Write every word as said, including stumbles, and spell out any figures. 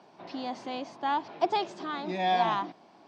P S A stuff. It takes time. Yeah. yeah.